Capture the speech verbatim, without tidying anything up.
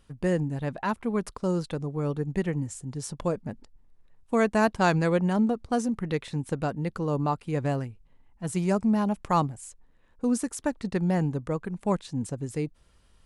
have been that have afterwards closed on the world in bitterness and disappointment. For at that time there were none but pleasant predictions about Niccolo Machiavelli, as a young man of promise, who was expected to mend the broken fortunes of his age.